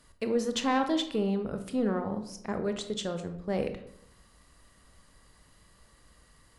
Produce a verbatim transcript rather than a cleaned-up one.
It was the childish game of funerals at which the children played.